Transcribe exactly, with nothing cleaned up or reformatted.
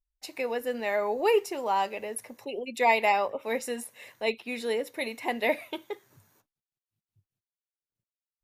chicken was in there way too long and it's completely dried out versus like usually it's pretty tender.